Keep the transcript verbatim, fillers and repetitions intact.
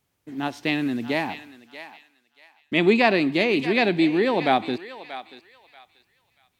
not standing in the gap. Man, we got to engage. We got to be real about this.